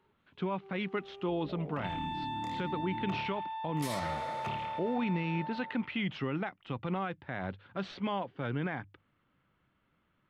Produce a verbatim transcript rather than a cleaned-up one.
to our favourite stores and brands so that we can shop online. All we need is a computer, a laptop, an iPad, a smartphone, an app.